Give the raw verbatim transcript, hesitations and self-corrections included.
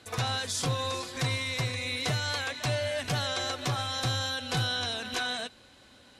शुक्रिया